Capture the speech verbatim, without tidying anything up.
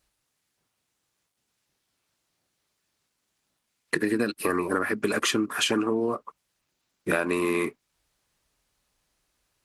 كده كده يعني انا بحب الاكشن عشان هو يعني